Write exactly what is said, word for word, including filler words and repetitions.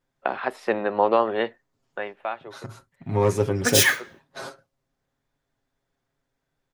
حاسس ان الموضوع م- ايه ما ينفعش وكده. موظف المثال.